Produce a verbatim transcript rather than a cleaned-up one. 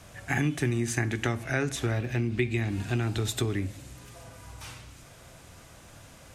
Anthony sent it off elsewhere and began another story.